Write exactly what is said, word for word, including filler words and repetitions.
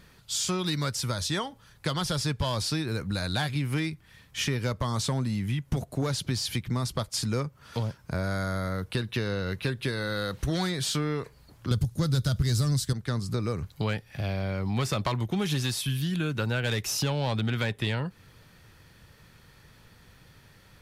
sur les motivations. Comment ça s'est passé, l'arrivée chez Repensons Lévis? Pourquoi spécifiquement ce parti-là? Ouais. Euh, quelques, quelques points sur le pourquoi de ta présence comme candidat là. là. Oui. Euh, moi, ça me parle beaucoup. Moi, je les ai suivis, là, dernière élection en deux mille vingt et un.